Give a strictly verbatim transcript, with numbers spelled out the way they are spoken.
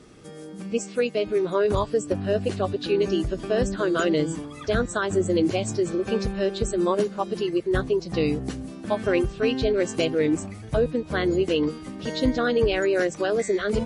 This three-bedroom home offers the perfect opportunity for first homeowners, downsizers and investors looking to purchase a modern property with nothing to do. Offering three generous bedrooms, open-plan living, kitchen dining area as well as an under